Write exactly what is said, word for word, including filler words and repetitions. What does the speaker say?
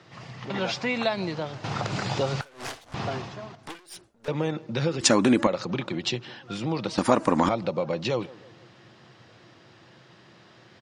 لښتې لاندې دغه د مین د هغه چاودنې په اړه خبرې کوي چې زموږ د سفر پر مهال د باباجي